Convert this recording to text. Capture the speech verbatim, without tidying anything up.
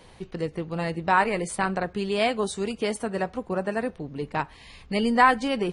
del Tribunale di Bari Alessandra Piliego su richiesta della Procura della Repubblica. Nell'indagine dei